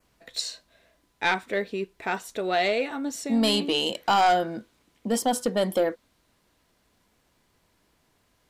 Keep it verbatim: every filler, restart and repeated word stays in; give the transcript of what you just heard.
after he passed away, I'm assuming? Maybe. Um, this must have been therapy.